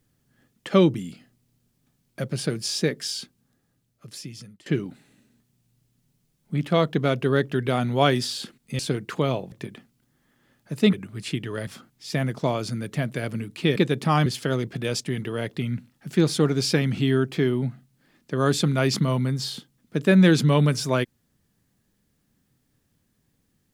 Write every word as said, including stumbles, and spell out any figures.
Toby, Episode six of Season two. We talked about director Don Weiss in Episode twelve. I think which he directed, Santa Claus and the tenth Avenue Kid. At the time, is fairly pedestrian directing. I feel sort of the same here, too. There are some nice moments, but then there's moments like